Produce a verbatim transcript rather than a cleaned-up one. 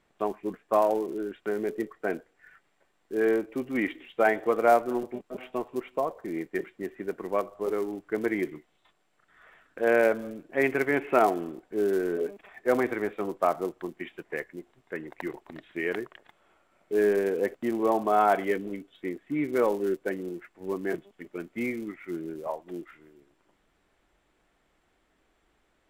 produção florestal extremamente importante. Tudo isto está enquadrado num plano de gestão florestal que em tempos tinha sido aprovado para o Camarido. A intervenção é uma intervenção notável do ponto de vista técnico, tenho que o reconhecer. Aquilo é uma área muito sensível, tem uns povoamentos muito antigos, alguns